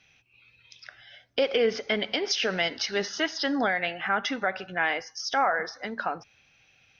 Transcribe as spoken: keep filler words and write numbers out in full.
It is an instrument to assist in learning how to recognize stars and constellations.